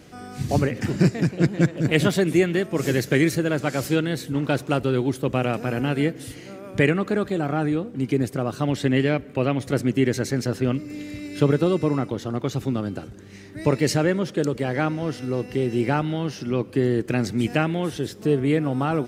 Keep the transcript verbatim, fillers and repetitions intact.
Hombre, eso se entiende porque despedirse de las vacaciones nunca es plato de gusto para, para nadie, pero no creo que la radio, ni quienes trabajamos en ella, podamos transmitir esa sensación, sobre todo por una cosa, una cosa fundamental. Porque sabemos que lo que hagamos, lo que digamos, lo que transmitamos, esté bien o mal,